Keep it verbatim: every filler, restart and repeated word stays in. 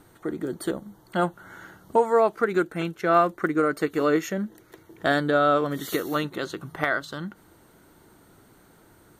pretty good too. Now, overall, pretty good paint job, pretty good articulation. And uh, let me just get Link as a comparison.